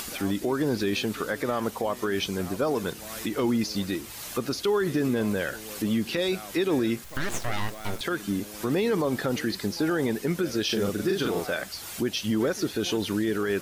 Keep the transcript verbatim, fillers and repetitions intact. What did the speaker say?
through the Organization for Economic Cooperation and Development, the O E C D. But the story didn't end there. The U K, Italy, Austria, and Turkey remain among countries considering an imposition of a digital tax, which U S officials reiterate